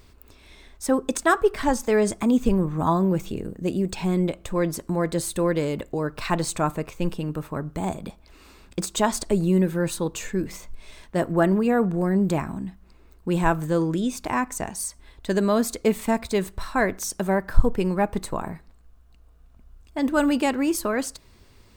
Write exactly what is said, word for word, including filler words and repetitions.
So it's not because there is anything wrong with you that you tend towards more distorted or catastrophic thinking before bed. It's just a universal truth that when we are worn down, we have the least access to the most effective parts of our coping repertoire. And when we get resourced,